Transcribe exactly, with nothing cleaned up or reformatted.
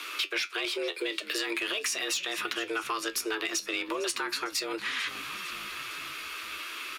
Ich besprechen mit Sönke Rix, er ist stellvertretender Vorsitzender der S P D-Bundestagsfraktion.